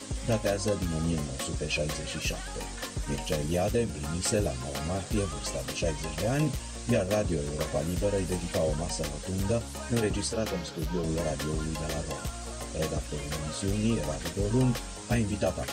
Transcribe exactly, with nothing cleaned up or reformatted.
Datează din o mie nouă sute șaizeci și șapte. Mircea Eliade împlinise la nouă martie vârsta de șaizeci de ani, iar Radio Europa Liberă îi dedica o masă rotundă înregistrată în studioul radioului de la Roma. Redactorul emisiunii, Radu Dolun, a invitat